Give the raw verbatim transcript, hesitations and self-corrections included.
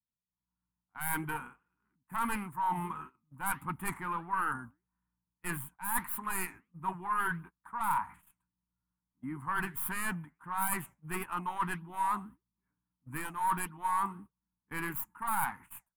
And uh, coming from that particular word is actually the word Christ. You've heard it said, Christ, the anointed one, the anointed one. It is Christ.